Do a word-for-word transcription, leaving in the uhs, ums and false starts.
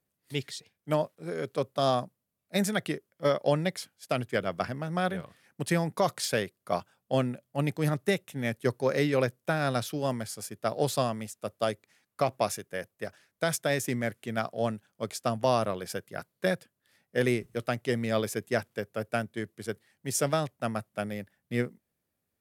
Miksi? No tota, ensinnäkin onneksi, sitä nyt viedään vähemmän määrin, Joo. mutta siihen on kaksi seikkaa. On, on niin kuin ihan tekninen, että joko ei ole täällä Suomessa sitä osaamista tai kapasiteettia. Tästä esimerkkinä on oikeastaan vaaralliset jätteet, eli jotain kemialliset jätteet tai tämän tyyppiset, missä välttämättä niin, niin